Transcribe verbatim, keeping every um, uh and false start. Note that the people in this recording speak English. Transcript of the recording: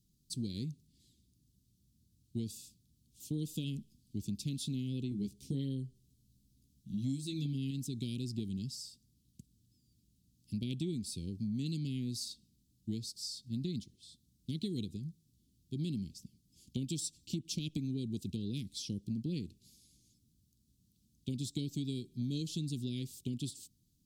way with forethought, with intentionality, with prayer, using the minds that God has given us, and by doing so, minimize risks and dangers. Not get rid of them, but minimize them. Don't just keep chopping wood with a dull axe, sharpen the blade. Don't just go through the motions of life. Don't just